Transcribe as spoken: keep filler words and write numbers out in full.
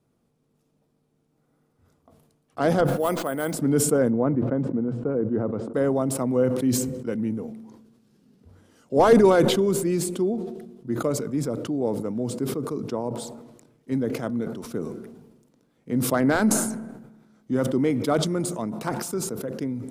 I have one finance minister and one defense minister. If you have a spare one somewhere, please let me know. Why do I choose these two? Because these are two of the most difficult jobs in the cabinet to fill. In finance, you have to make judgments on taxes affecting